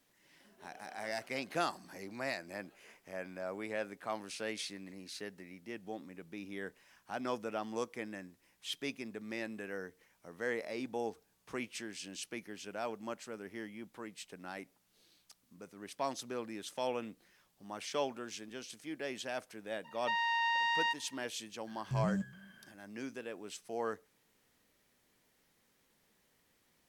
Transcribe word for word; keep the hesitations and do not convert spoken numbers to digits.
I, I, I can't come. Amen. And and uh, we had the conversation, and he said that he did want me to be here. I know that I'm looking and speaking to men that are, are very able preachers and speakers that I would much rather hear you preach tonight. But the responsibility has fallen on my shoulders, and just a few days after that, God put this message on my heart, and I knew that it was for